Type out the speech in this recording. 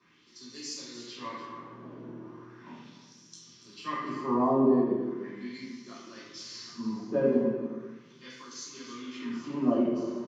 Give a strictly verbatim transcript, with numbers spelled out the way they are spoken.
to this side of the truck. The truck is surrounded, I believe we've got like seven F R C Evolution scene lights.